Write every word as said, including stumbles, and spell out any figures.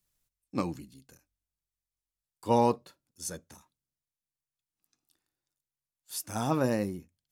No uvidíte. Kód Zeta. Vstávej,